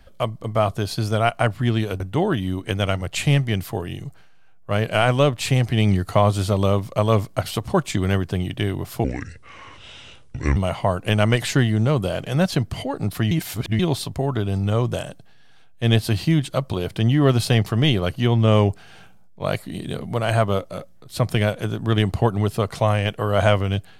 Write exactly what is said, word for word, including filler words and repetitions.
about this is that I, I really adore you and that I'm a champion for you, right? I love championing your causes. I love, I love, I support you in everything you do fully in my heart. And I make sure you know that. And that's important for you to feel supported and know that. And it's a huge uplift. And you are the same for me. Like, you'll know, like, you know, when I have a, a something I, really important with a client, or I have an